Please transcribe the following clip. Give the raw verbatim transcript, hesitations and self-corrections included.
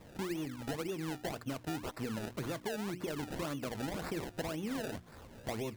Ты говорил не так напутственно. Запомните, Александр, в нашей стране, а вот